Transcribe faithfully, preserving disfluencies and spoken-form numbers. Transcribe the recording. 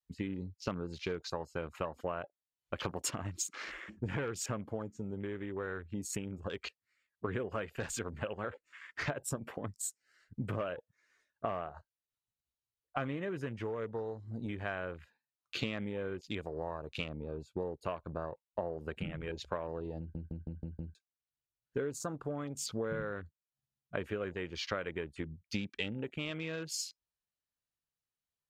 he, some of his jokes also fell flat a couple times. There are some points in the movie where he seemed like real life Ezra Miller at some points, but uh, I mean, it was enjoyable. You have cameos. You have a lot of cameos. We'll talk about all of the cameos probably. And there's some points where I feel like they just try to go too deep into cameos.